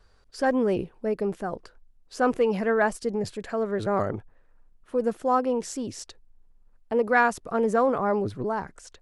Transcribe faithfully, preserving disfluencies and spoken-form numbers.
Suddenly, Wakem felt something had arrested Mister Tulliver's arm, for the flogging ceased, and the grasp on his own arm was relaxed.